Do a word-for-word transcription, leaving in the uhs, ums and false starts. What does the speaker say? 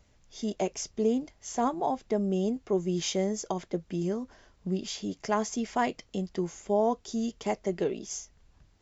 He explained some of the main provisions of the bill which he classified into four key categories